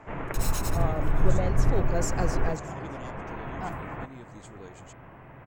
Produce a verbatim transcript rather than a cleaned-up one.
um, women's focus as as.